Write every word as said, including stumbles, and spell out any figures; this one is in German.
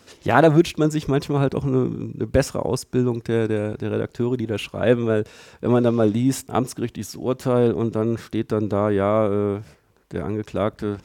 Ja, da wünscht man sich manchmal halt auch eine, eine bessere Ausbildung der, der, der Redakteure, die da schreiben, weil wenn man dann mal liest, amtsgerichtliches Urteil und dann steht dann da, ja, äh, der Angeklagte